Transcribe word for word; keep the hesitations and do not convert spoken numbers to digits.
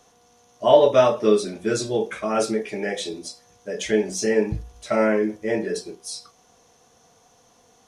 all about those invisible cosmic connections that transcend time and distance.